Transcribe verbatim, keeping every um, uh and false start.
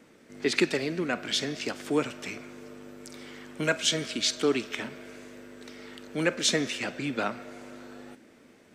es que teniendo una presencia fuerte, una presencia histórica, una presencia viva,